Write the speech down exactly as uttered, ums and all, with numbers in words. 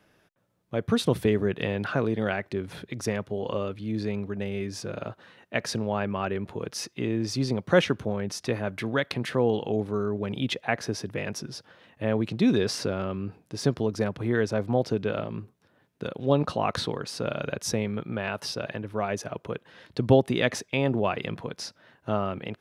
My personal favorite and highly interactive example of using René's uh, X and Y mod inputs is using a pressure points to have direct control over when each axis advances. And we can do this, um, the simple example here is I've multed um, the one clock source, uh, that same maths uh, end of rise output, to both the X and Y inputs. Um, and